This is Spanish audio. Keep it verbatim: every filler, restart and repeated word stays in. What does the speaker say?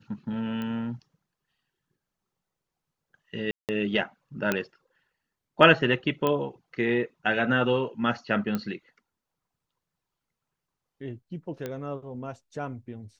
Uh-huh. eh, ya, dale esto. ¿Cuál es el equipo que ha ganado más Champions League? El equipo que ha ganado más Champions.